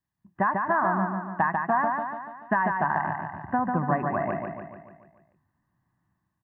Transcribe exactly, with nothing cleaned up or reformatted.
dot com backslash sci-fi, spelled the right way.